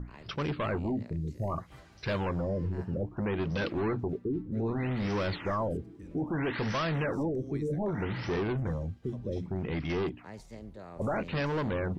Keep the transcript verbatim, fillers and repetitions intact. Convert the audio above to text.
twenty-five weeks in the past. Tamela Mann has an estimated net worth of eight million U S dollars, which is a combined net worth with her husband, David Mills, since nineteen eighty-eight. About Tamela Mann's